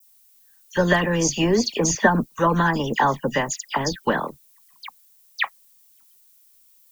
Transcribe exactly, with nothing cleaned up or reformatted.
The letter is used in some Romani alphabets as well.